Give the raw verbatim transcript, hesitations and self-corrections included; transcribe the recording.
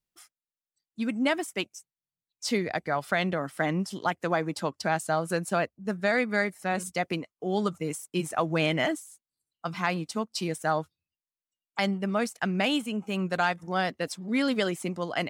you would never speak to a girlfriend or a friend like the way we talk to ourselves. And so it, the very, very first step in all of this is awareness of how you talk to yourself. And the most amazing thing that I've learned that's really, really simple and